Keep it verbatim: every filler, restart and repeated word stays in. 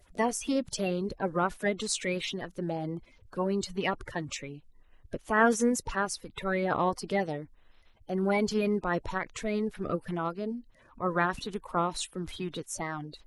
Thus he obtained a rough registration of the men going to the up-country, but thousands passed Victoria altogether, and went in by pack train from Okanagan, or rafted across from Puget Sound.